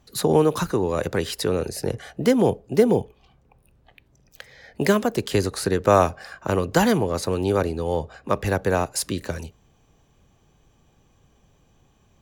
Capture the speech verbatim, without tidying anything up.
その覚悟がやっぱり必要なんですね。でも、でも、頑張って継続すれば、あの、誰もがそのに割の、まあ、ペラペラスピーカーに